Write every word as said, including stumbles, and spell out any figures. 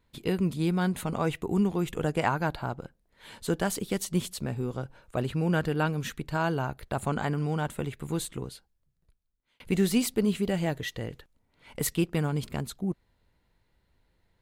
ich irgendjemand von euch beunruhigt oder geärgert habe, sodass ich jetzt nichts mehr höre, weil ich monatelang im Spital lag, davon einen Monat völlig bewusstlos. Wie du siehst, bin ich wiederhergestellt. Es geht mir noch nicht ganz gut.